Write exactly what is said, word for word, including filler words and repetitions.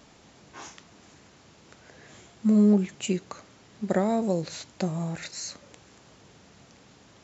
мультик бравл старс